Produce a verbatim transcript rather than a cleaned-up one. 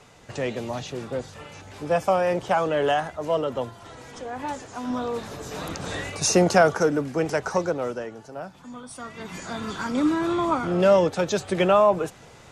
Take an máisiú go. Bheitá an ceannar le a bhla dom. Dúrthad an bhfuil... Tá sin ceann le buint le cogan ar d éigeanta, na? An bhfuil is agad an animar lór? No, tá just a gnáb.